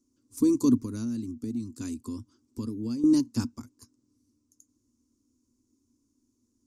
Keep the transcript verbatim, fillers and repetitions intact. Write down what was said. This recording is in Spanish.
Fue incorporada al Imperio incaico por Huayna Cápac.